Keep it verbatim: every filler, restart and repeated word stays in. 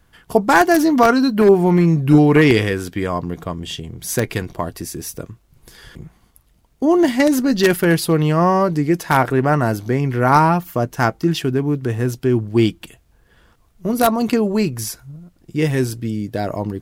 خب بعد از این وارد دومین دوره حزبی آمریکا میشیم، Second Party System. اون حزب جفرسونیا دیگه تقریبا از بین رفت و تبدیل شده بود به حزب ویگ. اون زمان که ویگز یه حزبی در آمریکا